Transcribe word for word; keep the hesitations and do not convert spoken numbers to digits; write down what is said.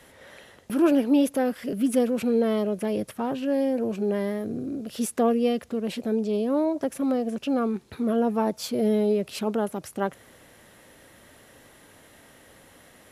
W różnych miejscach widzę różne rodzaje twarzy, różne historie, które się tam dzieją. Tak samo jak zaczynam malować jakiś obraz abstraktny,